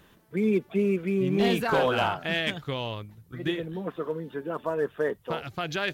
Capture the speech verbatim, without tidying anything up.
Vitivinicolo. Esatto. Ecco. Vedi che il mostro comincia già a fare effetto. Fa, fa già